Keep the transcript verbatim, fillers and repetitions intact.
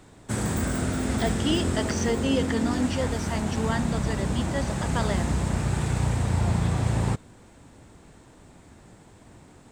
Aquí accedí a canonge de Sant Joan dels Eremites a Palerm.